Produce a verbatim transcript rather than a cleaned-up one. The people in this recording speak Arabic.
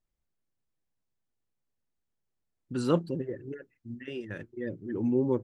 بالظبط، هي هي الحنية، هي الأمومة